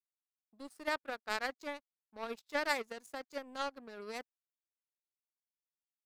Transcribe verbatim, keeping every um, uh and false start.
दुसऱ्या प्रकाराचे मॉइश्चरायझर्साचे नग मेळूं येतात.